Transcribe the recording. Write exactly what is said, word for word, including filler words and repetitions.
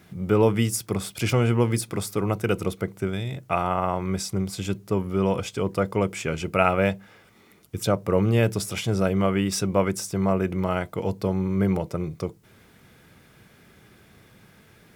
bylo víc, přišlo mi, že bylo víc prostoru na ty retrospektivy a myslím si, že to bylo ještě o to jako lepší a že právě i třeba pro mě je to strašně zajímavý se bavit s těma lidma jako o tom mimo ten to